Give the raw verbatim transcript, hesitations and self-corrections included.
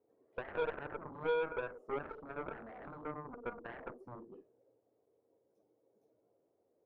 Das würde einfach nur, dass sehr schnell eine Änderung mit der Zeit erzielt wird.